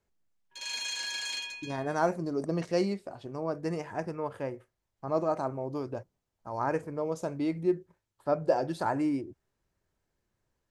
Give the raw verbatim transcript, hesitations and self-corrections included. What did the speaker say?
يعني انا عارف ان اللي قدامي خايف عشان هو اداني ايحاءات ان هو خايف، انا اضغط على الموضوع ده. او عارف ان هو مثلا بيكذب، فابدا ادوس عليه.